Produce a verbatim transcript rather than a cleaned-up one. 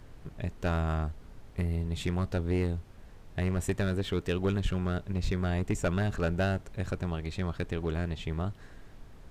את הנשימות אוויר. האם עשיתם איזשהו תרגול נשימה, נשימה? הייתי שמח לדעת איך אתם מרגישים אחרי תרגולי הנשימה.